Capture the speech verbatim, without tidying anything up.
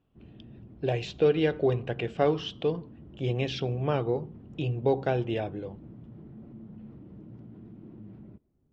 La historia cuenta que Fausto, quien es un mago, invoca al diablo.